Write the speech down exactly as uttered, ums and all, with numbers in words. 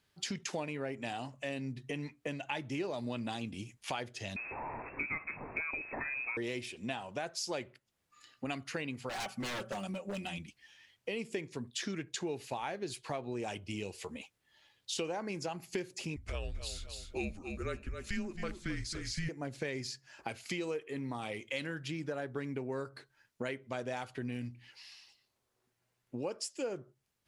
two twenty right now, and in an ideal, I'm one ninety, five ten. Variation. Now, that's like when I'm training for a half marathon, I'm at one ninety. Anything from two to two oh five is probably ideal for me. So that means I'm fifteen pounds over, and I can feel it in my face. I see it in my face. I feel it in my energy that I bring to work, right, by the afternoon. What's the